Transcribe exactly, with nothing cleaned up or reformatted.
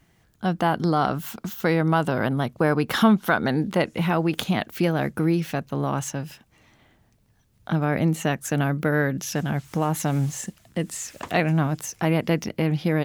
of that love for your mother and like where we come from, and that how we can't feel our grief at the loss of of our insects and our birds and our blossoms. It's I don't know. It's I, I, I hear it